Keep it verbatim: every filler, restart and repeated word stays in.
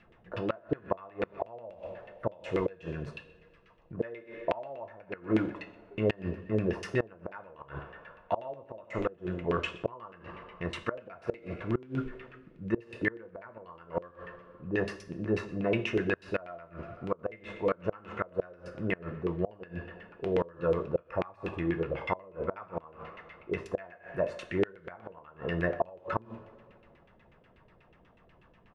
collective body of all false religions. They all had their root in, in the sin of Babylon. All the false religions were spawned and spread by Satan through this spirit of Babylon, or this this nature, this um, what they what John describes as, you know, the woman or the, the prostitute or the harlot of Babylon. It's that that spirit of Babylon, and they all come